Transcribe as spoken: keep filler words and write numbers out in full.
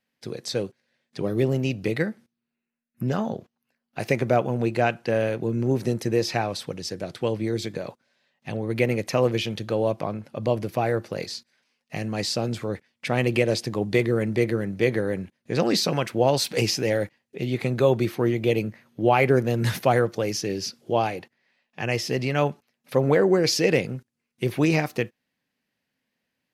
to it. So do I really need bigger? No. I think about when we got, uh, when we moved into this house, what is it, about twelve years ago, and we were getting a television to go up on above the fireplace. And my sons were trying to get us to go bigger and bigger and bigger. And there's only so much wall space there you can go before you're getting wider than the fireplace is wide. And I said, you know, from where we're sitting, if we have to